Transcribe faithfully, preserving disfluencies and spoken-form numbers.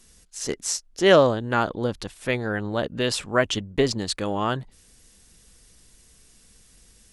sit still and not lift a finger and let this wretched business go on.